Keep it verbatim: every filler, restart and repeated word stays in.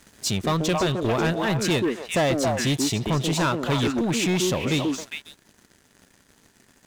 警方侦办国安案件，在紧急情况之下可以不需手令。